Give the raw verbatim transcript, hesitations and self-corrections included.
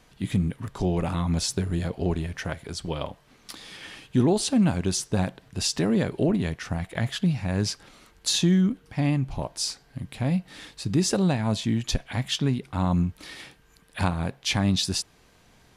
You can record ARMA stereo audio track as well. You'll also notice that the stereo audio track actually has two pan pots. Okay, so this allows you to actually um, uh, change the